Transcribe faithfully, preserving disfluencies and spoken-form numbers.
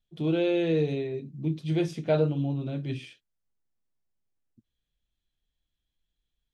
Cultura é muito diversificada no mundo, né, bicho?